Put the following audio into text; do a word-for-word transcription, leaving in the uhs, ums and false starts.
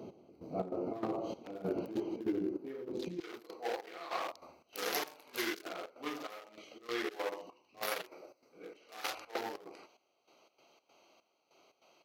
uh, March uh, to, to be able to see them for what they are. So I want to uh, look at this really was trying to extract from them.